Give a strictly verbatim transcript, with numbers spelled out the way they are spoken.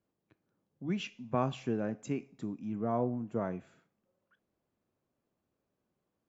which bus should I take to Irau Drive